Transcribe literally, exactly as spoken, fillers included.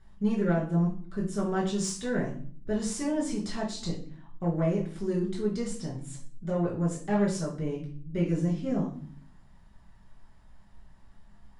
Neither of them could so much as stir it, but as soon as he touched it, away it flew to a distance, though it was ever so big, big as a hill.